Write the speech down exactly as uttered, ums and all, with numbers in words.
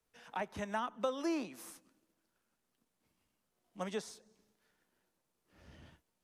I cannot believe. Let me just,